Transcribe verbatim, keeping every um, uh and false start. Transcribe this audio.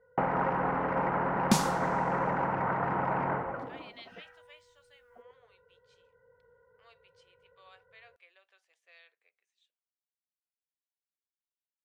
Ay, en el face to face yo soy muy pichi. Muy pichi. Tipo, espero que el otro se acerque, qué sé yo.